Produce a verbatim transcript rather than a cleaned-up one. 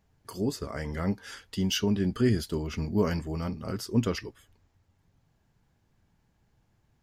große Eingang dient schon den prähistorischen Ureinwohnern als Unterschlupf.